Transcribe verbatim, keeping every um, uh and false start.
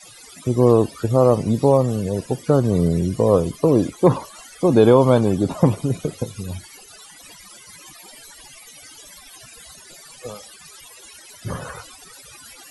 이거 그 사람 이번에 뽑자니 이거 또 또 또 내려오면 이게 다 문제거든요.